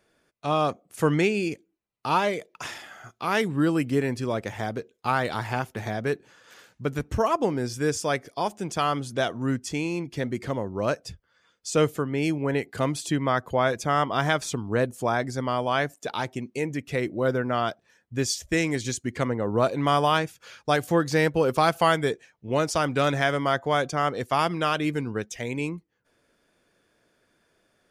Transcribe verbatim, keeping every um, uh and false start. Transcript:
Uh, for me, I I really get into like a habit. I, I have to have it. But the problem is this, like oftentimes that routine can become a rut. So for me, when it comes to my quiet time, I have some red flags in my life to, I can indicate whether or not this thing is just becoming a rut in my life. Like, for example, if I find that once I'm done having my quiet time, if I'm not even retaining